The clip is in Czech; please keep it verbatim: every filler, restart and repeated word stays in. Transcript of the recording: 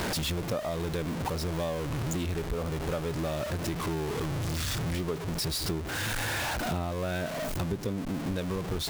života a lidem ukazoval výhry, prohry, pravidla, etiku, životní cestu, ale aby to nebylo prostě